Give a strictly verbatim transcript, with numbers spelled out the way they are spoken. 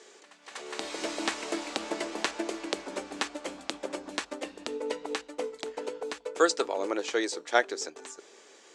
First of all, I'm going to show you subtractive synthesis.